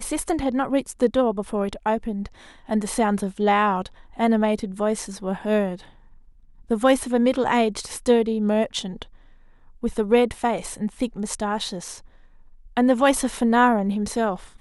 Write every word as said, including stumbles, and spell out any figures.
The assistant had not reached the door before it opened, and the sounds of loud, animated voices were heard. The voice of a middle-aged, sturdy merchant, with a red face and thick moustaches, and the voice of Fanarin himself.